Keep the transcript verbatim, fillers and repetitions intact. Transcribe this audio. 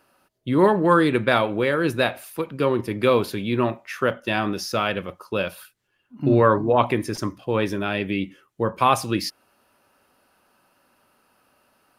You're worried about where is that foot going to go so you don't trip down the side of a cliff mm. or walk into some poison ivy or possibly